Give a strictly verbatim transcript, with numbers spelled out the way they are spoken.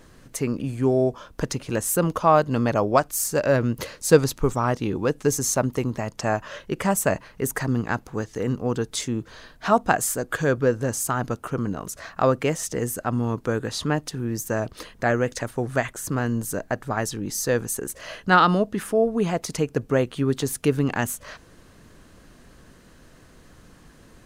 your particular SIM card, no matter what um, service provider you're with. This is something that uh, ICASA is coming up with in order to help us uh, curb the cyber criminals. Our guest is Amor Burger-Schmidt, who's the director for Waxman's Advisory Services. Now, Amor, before we had to take the break, you were just giving us